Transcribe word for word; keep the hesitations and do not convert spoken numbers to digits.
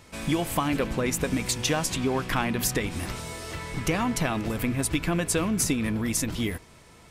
you'll find a place that makes just your kind of statement. Downtown living has become its own scene in recent years.